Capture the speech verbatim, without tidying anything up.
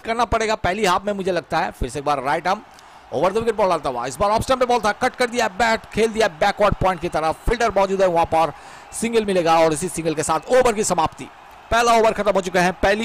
करना पड़ेगा पहली हाफ में मुझे लगता है। फिर से एक बार right arm over the wicket ball डालता हुआ, इस बार ऑफ स्टंप पे बॉल था, कट कर दिया, बैट खेल दिया बैकवर्ड पॉइंट की तरफ, फील्डर मौजूद है वहां पर, सिंगल मिलेगा और इसी सिंगल के साथ ओवर की समाप्ति। पहला ओवर खत्म हो चुका है। पहली